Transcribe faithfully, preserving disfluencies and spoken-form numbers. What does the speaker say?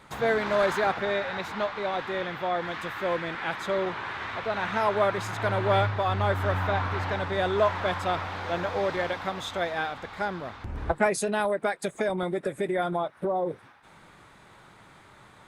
It's very noisy up here and it's not the ideal environment to film in at all. I don't know how well this is going to work, but I know for a fact it's going to be a lot better than the audio that comes straight out of the camera. Okay, so now we're back to filming with the VideoMic Pro.